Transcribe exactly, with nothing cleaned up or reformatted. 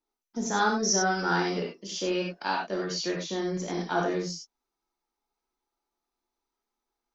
Some zone mind shape at the restrictions, and others